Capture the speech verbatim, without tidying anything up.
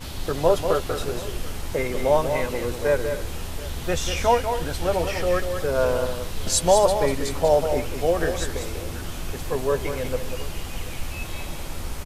For most purposes, a long handle is better. This short, this little short, uh, small spade is called a border spade. It's for working in the